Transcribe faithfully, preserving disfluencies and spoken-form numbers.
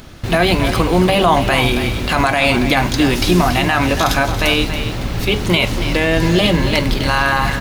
แล้วอย่างนี้คุณอุ้มได้ลองไปทำอะไรอย่างอื่นที่หมอแนะนำหรือเปล่าครับไปฟิตเนสเดินเล่นเล่นกีฬา